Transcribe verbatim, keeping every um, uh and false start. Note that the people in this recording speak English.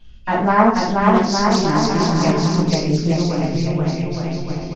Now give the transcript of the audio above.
At last, at last, at last, at last, at last,